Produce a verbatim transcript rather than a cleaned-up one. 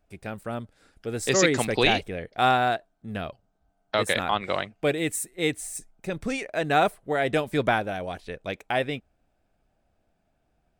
could come from. But the story is, is spectacular. Uh, no. Okay, it's not. Ongoing. But it's it's complete enough where I don't feel bad that I watched it. Like, I think